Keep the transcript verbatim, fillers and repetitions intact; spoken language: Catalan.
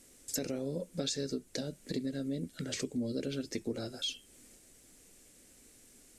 Per aquesta raó va ser adoptat primerament en les locomotores articulades.